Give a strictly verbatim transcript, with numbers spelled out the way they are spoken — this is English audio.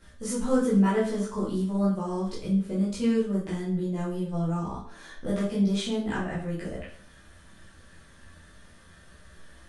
The supposed metaphysical evil involved in finitude would then be no evil at all, but the condition of every good.